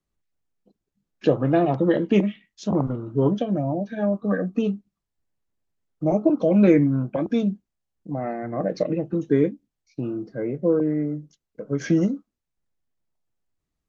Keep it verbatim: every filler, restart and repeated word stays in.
Kiểu mình đang làm công nghệ thông tin ấy, xong rồi mình hướng cho nó theo công nghệ thông tin, nó cũng có nền toán tin mà nó lại chọn đi học kinh tế thì thấy hơi kiểu hơi phí.